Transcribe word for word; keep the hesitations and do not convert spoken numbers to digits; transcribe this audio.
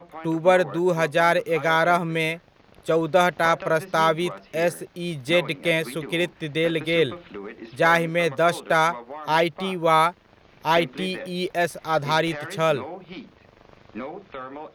अक्टूबर दू हजार एगारहमे, चौदहटा प्रस्तावित एसइजेडकेँ स्वीकृति देल गेल, जाहिमे दसटा आइटी वा आइटीईएस आधारित छल।